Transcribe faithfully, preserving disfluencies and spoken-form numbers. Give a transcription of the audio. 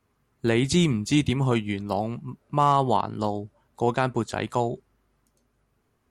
你知唔知點去元朗媽環路嗰間缽仔糕